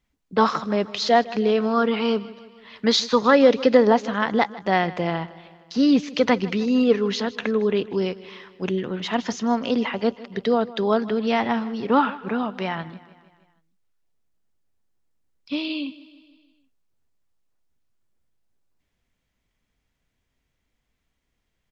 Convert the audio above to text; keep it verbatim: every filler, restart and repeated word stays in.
ضخم بشكل مرعب. مش صغير كده لسعة، لا ده ده كيس كده كبير وشكله ر... و... وال- ومش عارفة اسمهم ايه الحاجات بتوع الطوال دول، يا لهوي رعب رعب يعني.